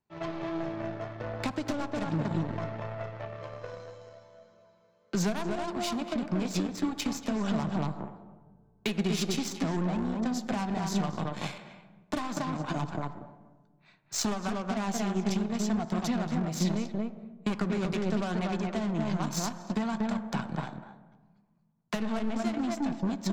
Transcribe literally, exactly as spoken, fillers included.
Kapitola první. Zora měla už několik měsíců čistou hlavu. I když čistou není to správné slovo. Prázdnou hlavu. Slova, která se jí dříve sama tvořila v mysli, jako by je diktoval neviditelný hlas, byla to tam. Tenhle mizerný stav něco